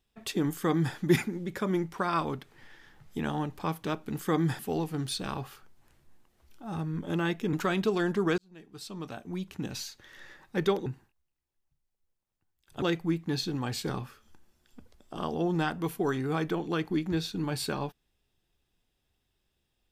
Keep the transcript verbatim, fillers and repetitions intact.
him from being, becoming proud, you know, and puffed up and from full of himself. Um, and I can trying to learn to resonate with some of that weakness. I don't I like weakness in myself. I'll own that before you. I don't like weakness in myself.